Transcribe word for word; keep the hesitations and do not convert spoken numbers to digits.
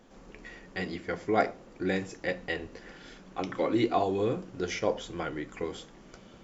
and if your flight lands at an ungodly hour the shops might be closed